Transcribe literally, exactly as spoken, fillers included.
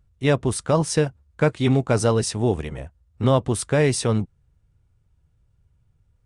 и опускался, как ему казалось, вовремя, но опускаясь он